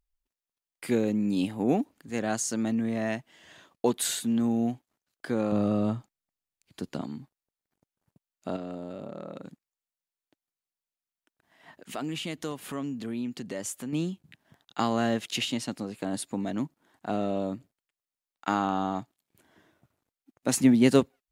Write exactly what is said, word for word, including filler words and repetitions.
knihu, která se jmenuje Od snu k... Jak to tam? Uh, v angličtině je to From Dream to Destiny, ale v češtině se na to teďka nespomenu. Uh, a vlastně je to